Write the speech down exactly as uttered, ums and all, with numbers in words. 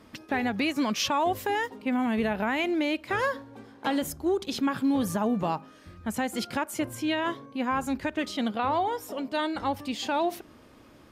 Kleiner Besen und Schaufel. Gehen wir mal wieder rein. Milka. Alles gut, ich mache nur sauber. Das heißt, ich kratze jetzt hier die Hasenköttelchen raus und dann auf die Schaufel.